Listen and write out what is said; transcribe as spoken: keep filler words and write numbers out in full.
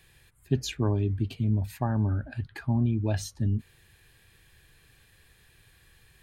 Fitzroy became a farmer at Coney Weston.